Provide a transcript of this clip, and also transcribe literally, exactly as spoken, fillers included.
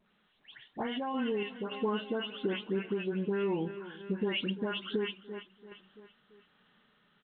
As always, the first subject represents the row, the second subject